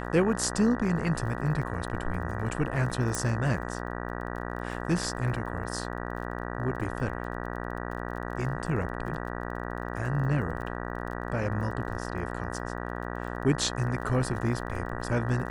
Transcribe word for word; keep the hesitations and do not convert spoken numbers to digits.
there would still be an intimate intercourse between them which would answer the same ends. This intercourse would be third, interrupted and narrowed by a multiplicity of causes, which in the course of these papers have been